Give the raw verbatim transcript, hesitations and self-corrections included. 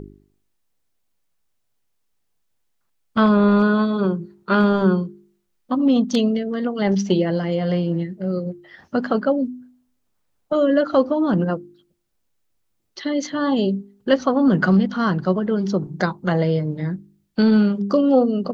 อ่าอ่าก็มีจริงด้วยว่าโรงแรมสีอะไรอะไรอย่างเงี้ยเออแล้วเขาก็เออแล้วเขาก็เหมือนกับใช่ใช่แล้วเขาก็เหมือนเขาไม่ผ่านเขาก็โดนส่งกลับอะไรอย่างเงี้ยอืมก็งงก็